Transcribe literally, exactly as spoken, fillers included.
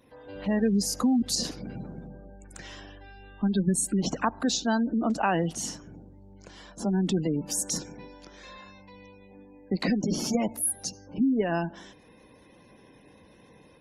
Herr, du bist gut und du bist nicht abgestanden und alt, sondern du lebst. Wir können dich jetzt hier